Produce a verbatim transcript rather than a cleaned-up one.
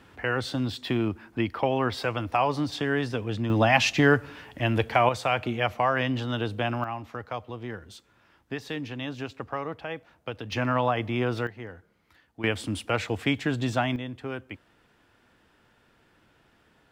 Comparisons to the Kohler seven thousand series that was new last year and the Kawasaki F R engine that has been around for a couple of years. This engine is just a prototype, but the general ideas are here. We have some special features designed into it.